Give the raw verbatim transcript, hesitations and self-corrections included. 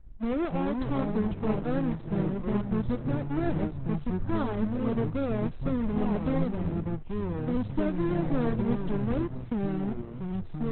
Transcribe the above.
May our talkers will answer that we did not notice the surprise of a bear standing in the doorway. Instead we heard Mister Nate say,